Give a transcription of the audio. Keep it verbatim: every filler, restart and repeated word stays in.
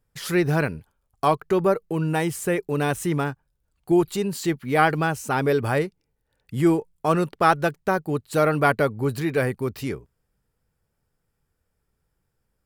Sreedharan October उन्नाइस सय उनासीमा कोचिन सिपयार्डमा सामेल भए, यो अनुत्पादकताको चरणबाट गुज्रिरहेको थियो।